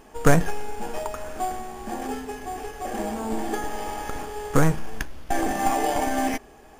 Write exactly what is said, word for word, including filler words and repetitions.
press, press,